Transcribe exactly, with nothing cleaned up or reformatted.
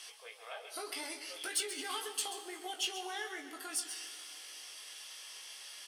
Okay, but you, you haven't told me what you're wearing because...